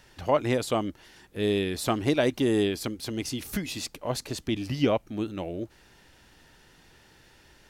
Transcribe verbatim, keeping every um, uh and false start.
Et hold her, som, øh, som heller ikke, som, som jeg kan sige, fysisk også kan spille lige op mod Norge.